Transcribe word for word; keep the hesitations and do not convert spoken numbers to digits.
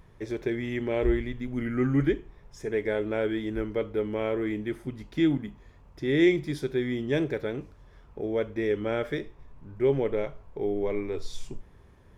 e so tawi maaroye liɗɗi ɓuri lollude Sénégal naaɓe ina mbadda maaroye ndefuji kewɗi teŋti so tawi ñanka tan o wadde maafe domoda o walla sup